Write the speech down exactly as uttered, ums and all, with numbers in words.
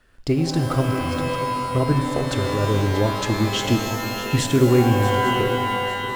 Dazed and confused, Robin faltered rather than walked to reach Duke, who stood awaiting him with